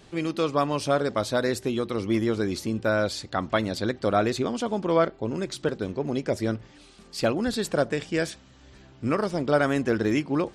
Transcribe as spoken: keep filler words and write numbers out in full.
minutos vamos a repasar este y otros vídeos de distintas campañas electorales y vamos a comprobar con un experto en comunicación si algunas estrategias no rozan claramente el ridículo